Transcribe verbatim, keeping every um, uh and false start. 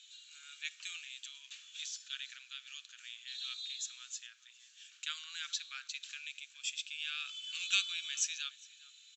व्यक्तियों ने जो इस कार्यक्रम का विरोध कर रहे हैं, जो आपके समाज से आते हैं, क्या उन्होंने आपसे बातचीत करने की कोशिश की या उनका कोई मैसेज आप